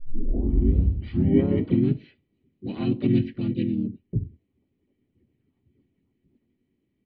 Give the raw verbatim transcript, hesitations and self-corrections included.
Fue Alchemist, The Alchemist continued.